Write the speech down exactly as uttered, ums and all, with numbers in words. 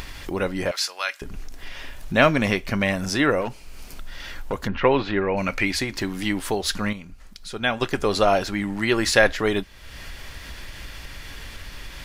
whatever you have selected. Now I'm going to hit Command zero or Control zero on a P C to view full screen. So now look at those eyes. We really saturated